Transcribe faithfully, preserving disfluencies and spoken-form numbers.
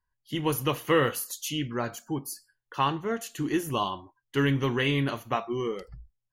He was the first Chib Rajput convert to Islam during the reign of Babur.